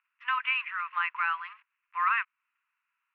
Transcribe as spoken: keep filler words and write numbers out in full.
No danger of my growling, or I'm...